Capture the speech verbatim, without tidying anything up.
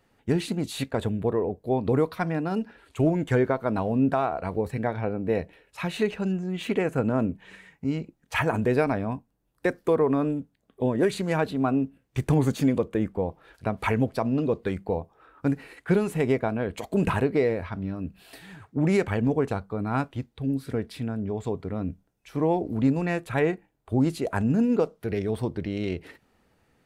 열심히 지식과 정보를 얻고 노력하면은 좋은 결과가 나온다라고 생각하는데 사실 현실에서는 이 잘 안 되잖아요. 때때로는 어, 열심히 하지만 뒤통수 치는 것도 있고 그다음 발목 잡는 것도 있고 근데 그런 세계관을 조금 다르게 하면 우리의 발목을 잡거나 뒤통수를 치는 요소들은 주로 우리 눈에 잘 보이지 않는 것들의 요소들이